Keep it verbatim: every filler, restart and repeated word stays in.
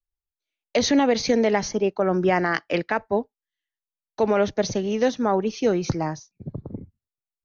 Es una versión de la serie colombiana "El Capo", como Los perseguidos Mauricio Islas.